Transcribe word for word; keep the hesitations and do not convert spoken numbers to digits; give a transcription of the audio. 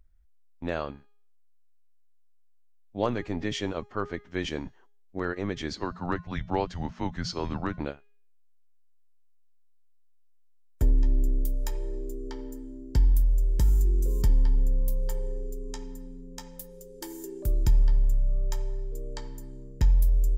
Noun. one. The condition of perfect vision, where images are correctly brought to a focus on the retina.